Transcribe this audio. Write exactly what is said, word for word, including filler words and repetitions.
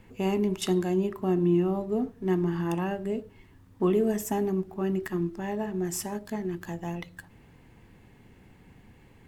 yaani mchanganyiko wa mihogo na maharage, huliwa sana mkoani Kampala, Masaka na kadhalika.